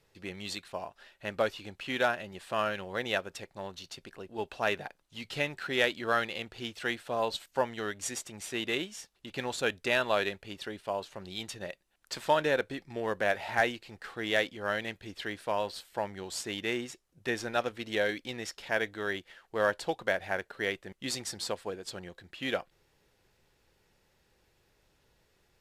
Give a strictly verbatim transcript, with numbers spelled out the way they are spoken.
to be a music file, and both your computer and your phone or any other technology typically will play that. You can create your own M P three files from your existing C Ds. You can also download M P three files from the internet. To find out a bit more about how you can create your own M P three files from your C Ds, there's another video in this category where I talk about how to create them using some software that's on your computer.